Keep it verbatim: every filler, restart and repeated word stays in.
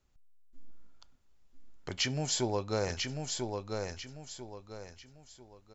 почему все лагает почему все лагает почему все лагает почему все лагает